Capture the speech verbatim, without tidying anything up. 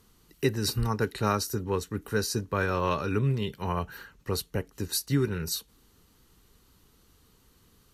It is not a class that was requested by our alumni or prospective students.